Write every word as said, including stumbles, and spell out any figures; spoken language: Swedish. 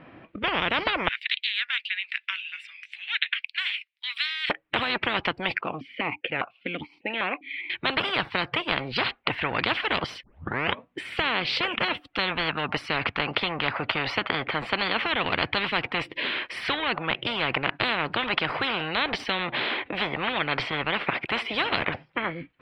Bara mamma, för det är verkligen inte alla som får det. Nej, och vi har ju pratat mycket om säkra förlossningar. Men det är för att det är en hjärtefråga för oss. Särskilt efter vi var besökte en Kinga-sjukhuset i Tanzania förra året. Där vi faktiskt såg med egna ögon vilken skillnad som vi månadsgivare faktiskt gör. Mm.